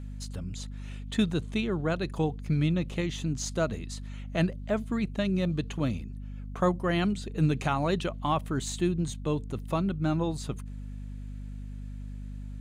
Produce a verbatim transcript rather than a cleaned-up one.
systems to the theoretical communication studies and everything in between. Programs in the college offer students both the fundamentals of